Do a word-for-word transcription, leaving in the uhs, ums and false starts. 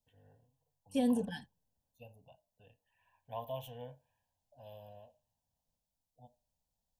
是尖子版，尖子版对。然后当时，呃，我